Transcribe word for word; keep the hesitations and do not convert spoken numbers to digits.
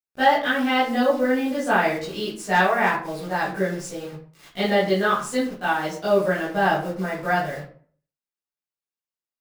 But I had no burning desire to eat sour apples without grimacing, and I did not sympathize over and above with my brother.